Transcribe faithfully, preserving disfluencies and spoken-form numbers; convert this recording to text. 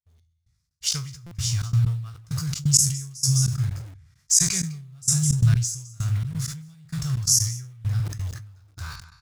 人々の批判を全く気にする様子もなく、世間の噂にもなりそうな身の振る舞い方をするようになっていたのだった。